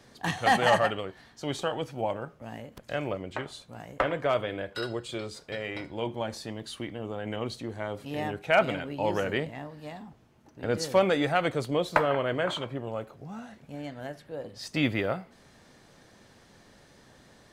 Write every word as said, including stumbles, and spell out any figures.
It's because they are hard to believe. So we start with water right. and lemon juice right. and agave nectar, which is a low glycemic sweetener that I noticed you have yeah. in your cabinet yeah, already. Yeah, yeah. We and it's do. fun that you have it because most of the time when I mention it, people are like, what? Yeah, yeah, no, that's good. Stevia.